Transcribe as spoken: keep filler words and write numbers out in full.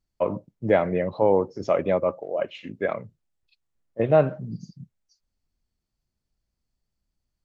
两年后至少一定要到国外去这样。哎，那